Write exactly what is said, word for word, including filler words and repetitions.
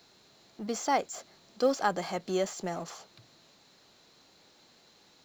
Besides, those are the happiest smells.